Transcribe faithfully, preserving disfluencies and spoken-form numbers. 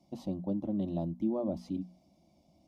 se encuentran en la antigua basílica.